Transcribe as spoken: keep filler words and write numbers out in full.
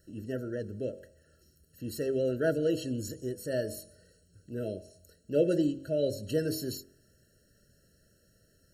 You've never read the book. If you say, well, in Revelations it says, no. Nobody calls Genesis